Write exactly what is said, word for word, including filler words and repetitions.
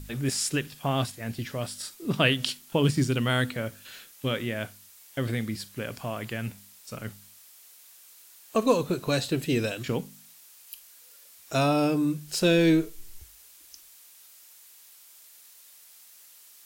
like this slipped past the antitrust like policies in America, but yeah, everything will be split apart again. So I've got a quick question for you then. Sure. Um, so